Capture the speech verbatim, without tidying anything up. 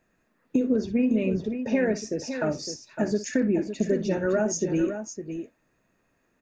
It was renamed Paresis House as a tribute to the generosity